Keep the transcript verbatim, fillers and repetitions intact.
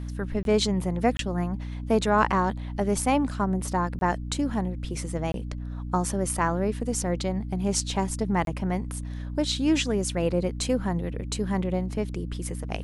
For provisions and victualling, they draw out of the same common stock about two hundred pieces of eight, also his salary for the surgeon and his chest of medicaments, which usually is rated at two hundred or two hundred fifty pieces of eight.